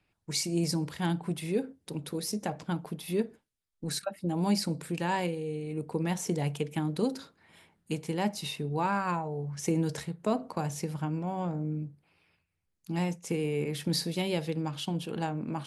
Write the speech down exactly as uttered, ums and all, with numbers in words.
ou s'ils ont pris un coup de vieux, donc toi aussi tu as pris un coup de vieux, ou soit finalement ils sont plus là et le commerce il est à quelqu'un d'autre, et tu es là, tu fais waouh, c'est une autre époque quoi, c'est vraiment. euh, ouais, t'es- je me souviens, il y avait le marchand de, jou- la